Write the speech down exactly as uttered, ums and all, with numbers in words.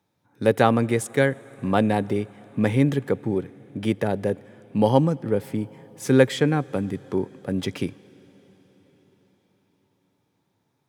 Lata Mangeshkar, Manna ꯗꯦ, Mahendra Kapoor, guitar Dutt, Mohammad ꯔꯐꯤ, ꯁꯨꯂꯛꯁꯅꯥ ꯄꯟꯗꯤꯠꯄꯨ ꯄꯟꯖꯈꯤ꯫